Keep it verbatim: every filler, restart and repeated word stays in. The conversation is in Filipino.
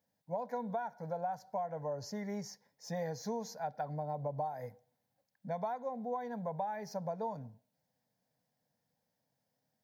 Welcome back to the last part of our series, Si Jesus at ang mga babae. Nabago ang buhay ng babae sa balon.